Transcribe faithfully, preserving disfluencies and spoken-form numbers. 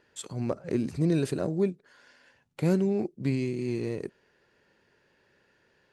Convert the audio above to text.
هما الاتنين اللي في الاول كانوا بي...